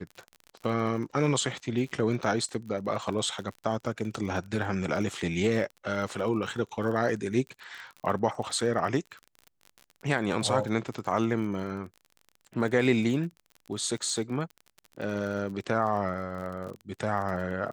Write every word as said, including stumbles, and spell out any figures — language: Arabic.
جدا. فأنا نصيحتي ليك، لو أنت عايز تبدأ بقى خلاص حاجة بتاعتك أنت اللي هتديرها من الألف للياء، آه، في الأول والأخير القرار عائد إليك، أرباح وخسائر عليك. يعني أنصحك اه. إن أنت تتعلم آه، مجال اللين والسكس سيجما، آه، بتاع آه، بتاع